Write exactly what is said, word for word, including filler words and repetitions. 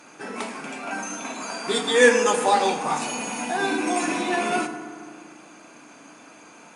Begin the final battle.